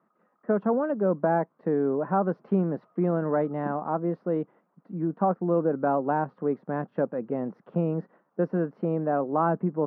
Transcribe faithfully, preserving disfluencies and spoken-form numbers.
Coach, I want to go back to how this team is feeling right now. Obviously, you talked a little bit about last week's matchup against Kings. This is a team that a lot of people